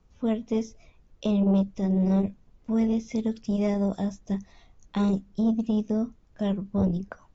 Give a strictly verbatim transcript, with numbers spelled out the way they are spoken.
fuertes, el metanol puede ser oxidado hasta anhídrido carbónico.